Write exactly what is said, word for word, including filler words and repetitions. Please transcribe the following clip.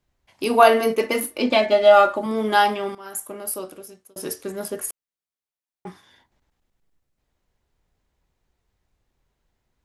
Igualmente, pues ella ya lleva como un año más con nosotros, entonces pues nos extraña.